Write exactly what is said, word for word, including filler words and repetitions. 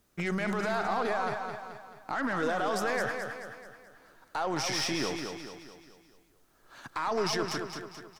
You remember, you remember that? that? Oh, yeah. Oh, yeah. I remember that. I was there. I was your shield. I was your